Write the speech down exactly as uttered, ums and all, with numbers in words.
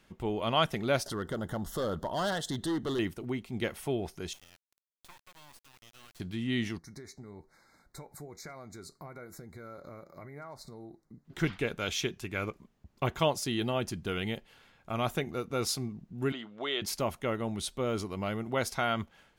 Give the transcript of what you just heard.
Liverpool, and I think Leicester are going to come third. But I actually do believe that we can get fourth this year. The usual traditional top four challengers, I don't think... Uh, uh, I mean, Arsenal could get their shit together. I can't see United doing it. And I think that there's some really weird stuff going on with Spurs at the moment. West Ham